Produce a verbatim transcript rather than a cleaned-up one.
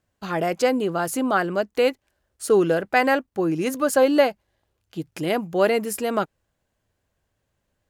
भाड्याचे निवासी मालमत्तेंत solar panel पयलींच बसयल्ले. कितलें बरें दिसलें म्हाका.